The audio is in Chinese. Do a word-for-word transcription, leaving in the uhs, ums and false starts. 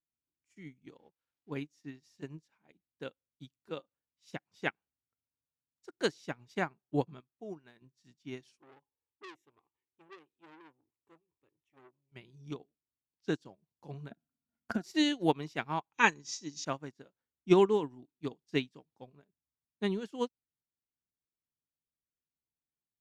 具有维持身材的一个想象。这个想象我们不能直接说，为什么？因为优酪乳根本就没有这种功能。可是我们想要暗示消费者优酪乳有这一种功能，那你会说